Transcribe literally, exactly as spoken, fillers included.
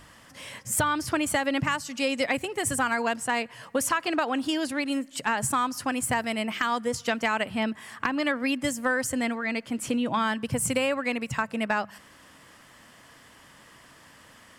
Psalms twenty-seven, and Pastor Jay, I think this is on our website, was talking about when he was reading uh, Psalms twenty-seven and how this jumped out at him. I'm going to read this verse, and then we're going to continue on, because today we're going to be talking about